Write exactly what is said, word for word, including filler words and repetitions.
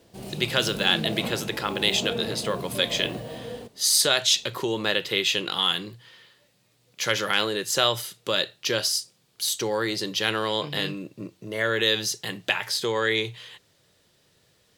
because of that and because of the combination of the historical fiction, such a cool meditation on Treasure Island itself, but just stories in general, mm-hmm. and narratives and backstory.